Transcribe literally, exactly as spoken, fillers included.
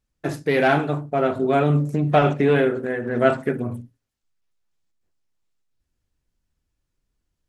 esperando para jugar un, un partido de, de, de básquetbol.